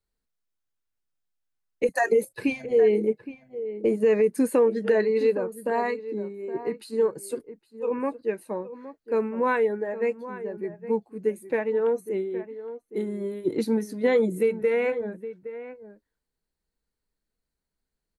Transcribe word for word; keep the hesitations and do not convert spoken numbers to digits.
État d'esprit et et ils avaient tous envie d'alléger leur sac et et puis en sur sûrement que enfin, comme moi, il y en avait qui avaient beaucoup d'expérience et et et je me souviens, ils aidaient, heu